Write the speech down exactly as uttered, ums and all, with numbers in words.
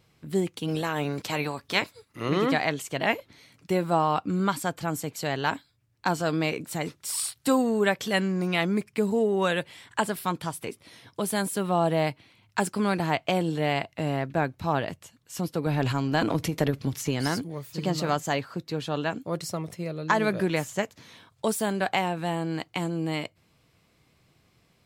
Viking Line karaoke, mm. vilket jag älskade. Det var massa transsexuella. Alltså med så här, stora klänningar, mycket hår. Alltså fantastiskt. Och sen så var det, alltså kommer du ihåg det här äldre eh, bögparet som stod och höll handen och tittade upp mot scenen. Så, så kanske var så här i sjuttio-årsåldern. Och tillsammans hela livet. Ja, det var gulligast sätt. Och sen då även en